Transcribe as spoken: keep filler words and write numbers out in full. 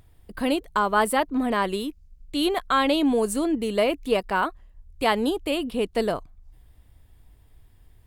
खणखणीत आवाजात म्हणाली, "तीन आणे मोजून दिलंय त्येका, त्यांनी ते घेतलं.